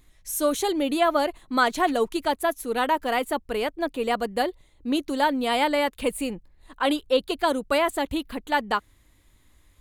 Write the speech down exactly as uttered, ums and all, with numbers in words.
social मीडियावर माझ्या लौकिकाचा चुराडा करायचा प्रयत्न केल्याबद्दल मी तुला न्यायालयात खेचीन आणि एकेका रुपयासाठी खटला दाख